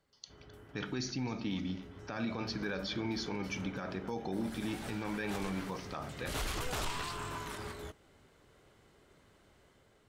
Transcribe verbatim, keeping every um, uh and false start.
Per questi motivi, tali considerazioni sono giudicate poco utili e non vengono riportate.